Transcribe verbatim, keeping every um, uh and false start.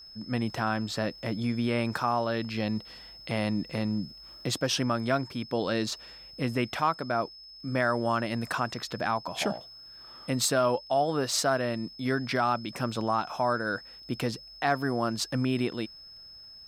many times at, at U V A in college and and and especially among young people is is they talk about marijuana in the context of alcohol. Sure. And so all of a sudden your job becomes a lot harder because everyone's immediately